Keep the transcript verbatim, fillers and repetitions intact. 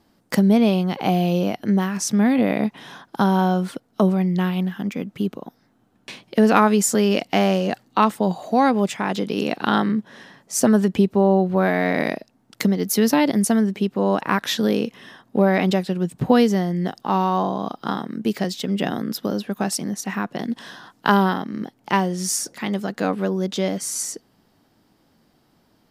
committing a mass murder of over nine hundred people. It was obviously a awful, horrible tragedy. Um, some of the people were committed suicide, and some of the people actually were injected with poison, all um, because Jim Jones was requesting this to happen um, as kind of like a religious